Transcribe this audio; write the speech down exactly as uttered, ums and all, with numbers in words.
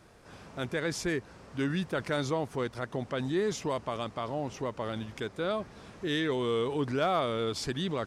Intéressé de huit à quinze ans, il faut être accompagné, soit par un parent, soit par un éducateur. Et euh, au-delà, euh, c'est libre.